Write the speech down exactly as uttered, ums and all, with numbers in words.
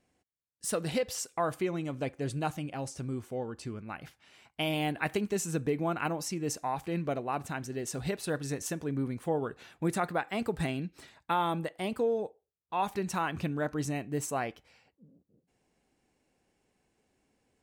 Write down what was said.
So the hips are a feeling of like there's nothing else to move forward to in life. And I think this is a big one. I don't see this often, but a lot of times it is. So hips represent simply moving forward. When we talk about ankle pain, um, the ankle oftentimes can represent this like